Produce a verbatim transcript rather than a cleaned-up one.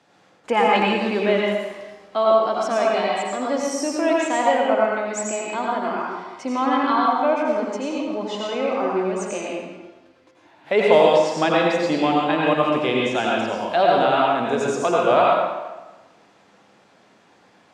Damn it, you humans. Oh, I'm sorry guys, I'm just super excited about our newest game, Elvenar. Timon and Oliver from the team will show you our newest game. Hey folks, my name is Timon, I'm one of the game designers of Elvenar, and this is Oliver.